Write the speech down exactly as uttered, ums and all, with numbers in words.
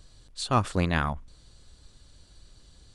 Softly now.